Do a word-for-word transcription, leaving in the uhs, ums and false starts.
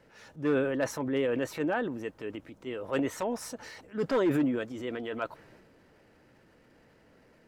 de l'Assemblée nationale. Vous êtes député Renaissance. Le temps est venu, hein, disait Emmanuel Macron.